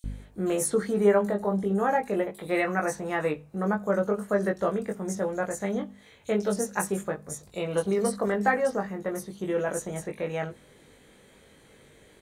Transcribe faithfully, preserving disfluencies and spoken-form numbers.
me sugirieron que continuara, que, le, que querían una reseña de, no me acuerdo, creo que fue el de Tommy, que fue mi segunda reseña. Entonces así fue, pues en los mismos comentarios la gente me sugirió las reseñas que querían